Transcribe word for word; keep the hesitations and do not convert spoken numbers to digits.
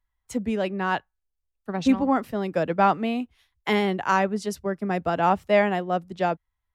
to be like not professional. People weren't feeling good about me. And I was just working my butt off there and I loved the job.